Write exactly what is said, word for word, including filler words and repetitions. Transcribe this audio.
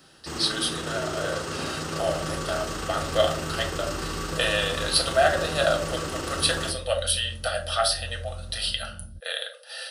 De søskende, og der er mange børn omkring dig. Så du mærker det her potentielle syndrom, at sige, der er et pres hen imod det her.